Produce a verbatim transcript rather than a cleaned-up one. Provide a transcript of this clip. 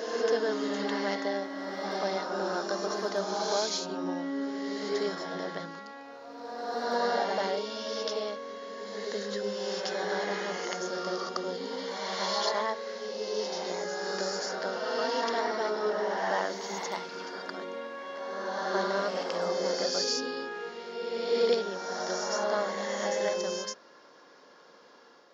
که بمونی تو بده باید مراقب خودمون باشیم و توی خونه بمونیم برای اینکه بتونیم کنار هم عزاداری کنیم. هر شب یکی از داستان‌های کربلا رو براتون تعریف می‌کنیم. حالا اگه آماده باشیم بریم داستان حضرت موسی